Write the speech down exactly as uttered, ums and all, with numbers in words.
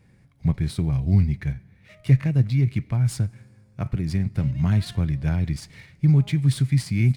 Uma pessoa única, que a cada dia que passa apresenta mais qualidades e motivos suficientes